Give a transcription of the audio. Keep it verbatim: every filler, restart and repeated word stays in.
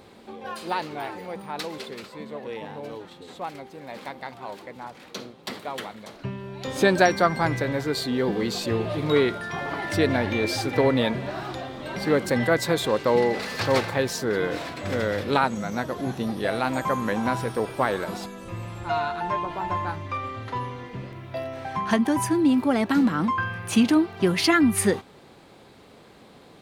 烂了，因为它漏水，所以说我通通算了进来，刚刚好跟它补补到完了。现在状况真的是需要维修，因为建了也十多年，这个整个厕所都都开始呃烂了，那个屋顶也烂，那个门那些都坏了。啊，阿妹帮帮当当。很多村民过来帮忙，其中有上次。